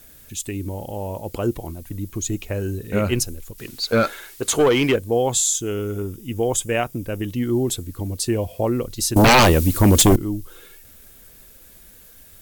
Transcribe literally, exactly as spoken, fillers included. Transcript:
systemer og, og bredbånd, at vi lige pludselig ikke havde ja. internetforbindelse. Ja. Jeg tror egentlig, at vores, øh, i vores verden, der vil de øvelser, vi kommer til at holde, og de scenarier, vi kommer til at øve,